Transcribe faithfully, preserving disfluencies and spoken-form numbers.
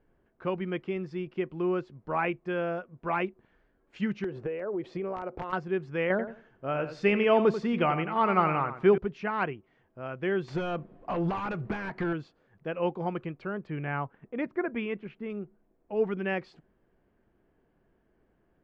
Kobe McKenzie, Kip Lewis, bright, uh, bright futures there. We've seen a lot of positives there. Uh, Sammy Omasiga, I mean, on and on and on. Phil Picciotti. Uh, there's uh, a lot of backers that Oklahoma can turn to now. And it's going to be interesting over the next